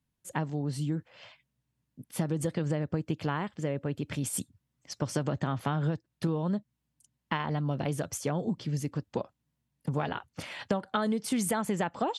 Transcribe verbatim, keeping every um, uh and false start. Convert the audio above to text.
à vos yeux, ça veut dire que vous n'avez pas été clair, vous n'avez pas été précis. C'est pour ça que votre enfant retourne à la mauvaise option ou qu'il ne vous écoute pas. Voilà. Donc, en utilisant ces approches,